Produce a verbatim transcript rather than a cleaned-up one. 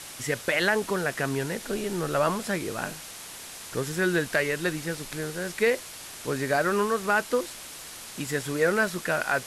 Y se pelan con la camioneta, oye, nos la vamos a llevar. Entonces el del taller le dice a su cliente, ¿sabes qué? Pues llegaron unos vatos y se subieron a su, a